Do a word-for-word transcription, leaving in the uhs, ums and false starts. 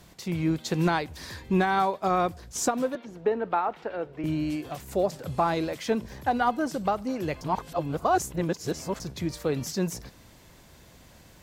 to you tonight. Now, uh, some of it has been about uh, the uh, forced by-election, and others about the election of the first nemesis substitutes, for instance.